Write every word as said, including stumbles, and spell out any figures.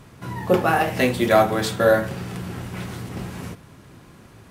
Goodbye. Thank you, Dog Whisperer.